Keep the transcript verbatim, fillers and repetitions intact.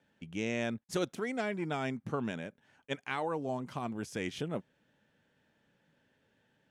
began. So at three ninety-nine per minute, an hour-long conversation of